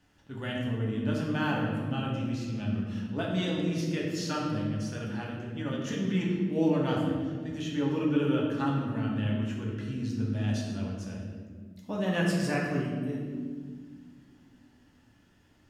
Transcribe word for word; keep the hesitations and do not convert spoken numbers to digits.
The Grand Floridian. Doesn't matter if I'm not a D V C member. Let me at least get something instead of having to, you know, it shouldn't be all or nothing. I think there should be a little bit of a common ground there which would appease the masses, I would say. Well, then that's exactly it.